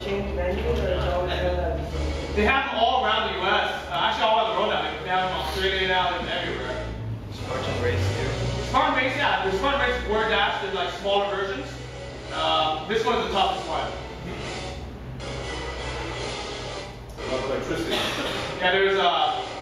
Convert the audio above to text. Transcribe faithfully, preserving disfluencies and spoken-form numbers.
Change menus or it's always done? They have them all around the U S Uh, actually, all over the world now. They have them in Australia now and everywhere. Spartan Race here. Spartan Race, yeah. The Spartan Race were dashed in like smaller versions. Uh, this one is the toughest one. A lot of electricity. Yeah, there's uh,